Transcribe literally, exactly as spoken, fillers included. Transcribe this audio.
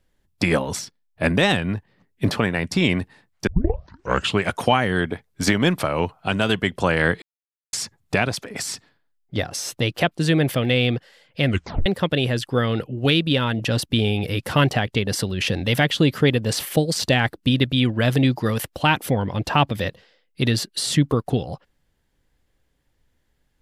deals. And then in twenty nineteen, actually acquired ZoomInfo, another big player in data space. Yes, they kept the ZoomInfo name, and the company has grown way beyond just being a contact data solution. They've actually created this full stack B two B revenue growth platform on top of it. It is super cool.